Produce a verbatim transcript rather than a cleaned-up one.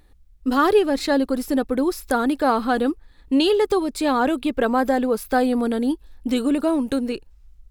భారీ వర్షాలు కురిసినప్పుడు స్థానిక ఆహారం, నీళ్లతో వచ్చే ఆరోగ్య ప్రమాదాలు వస్తాయేమోనని దిగులుగా ఉంటుంది.